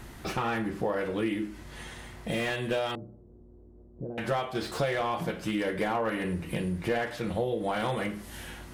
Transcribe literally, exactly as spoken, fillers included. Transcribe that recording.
time before I had to leave. And um, I dropped this clay off at the uh, gallery in, in Jackson Hole, Wyoming.